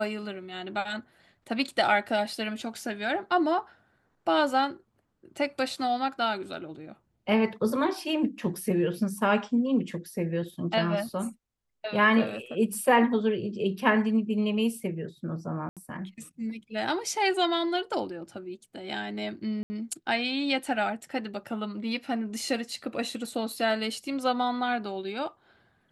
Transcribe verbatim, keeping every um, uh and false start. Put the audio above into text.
bayılırım yani. Ben tabii ki de arkadaşlarımı çok seviyorum ama bazen tek başına olmak daha güzel oluyor. Evet, o zaman şeyi mi çok seviyorsun? Sakinliği mi çok seviyorsun Evet, Cansu? evet, Yani evet. içsel huzur, i- kendini dinlemeyi seviyorsun o zaman sen. Kesinlikle. Ama şey zamanları da oluyor tabii ki de. Yani mm, ay yeter artık hadi bakalım deyip hani dışarı çıkıp aşırı sosyalleştiğim zamanlar da oluyor.